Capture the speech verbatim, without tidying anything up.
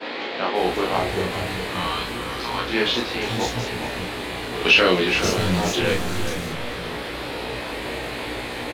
然后我规划做呃做完这些事情以后，有事儿我就说通之类的。